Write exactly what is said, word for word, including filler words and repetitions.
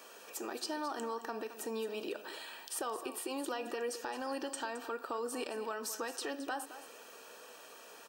to my channel and welcome back to a new video. So it seems like there is finally the time for cozy and warm sweatshirts, but